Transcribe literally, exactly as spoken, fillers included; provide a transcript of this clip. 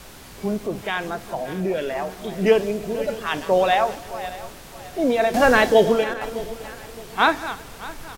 คุณฝึกการมาสองเดือนแล้วอีกเดือนนึงคุณก็จะผ่านโปรแล้วไม่มีอะไรพัฒนาตัวคุณเลยนะฮะ